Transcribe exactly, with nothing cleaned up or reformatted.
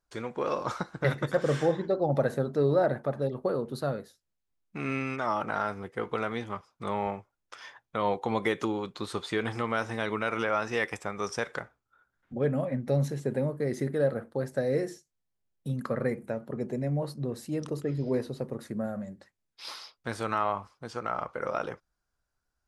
Yo no puedo. Es que es a propósito como para hacerte dudar, es parte del juego, tú sabes. Mm, No, nada, me quedo con la misma. No, no, como que tu- tus opciones no me hacen alguna relevancia ya que están tan cerca. Bueno, entonces te tengo que decir que la respuesta es incorrecta, porque tenemos doscientos seis huesos aproximadamente. Me sonaba, me sonaba, pero dale.